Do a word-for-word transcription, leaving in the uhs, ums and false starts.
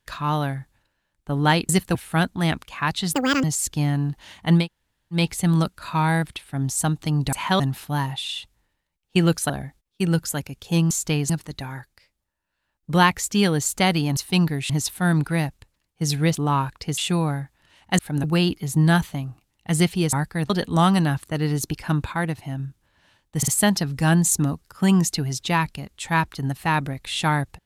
collar. The light as if the front lamp catches the red on his skin and make, makes him look carved from something dark hell and flesh. He looks like he looks like a king stays of the dark. Black steel is steady in his fingers, his firm grip, his wrist locked, his sure, as from the weight is nothing, as if he has held it long enough that it has become part of him. The scent of gun smoke clings to his jacket, trapped in the fabric, sharp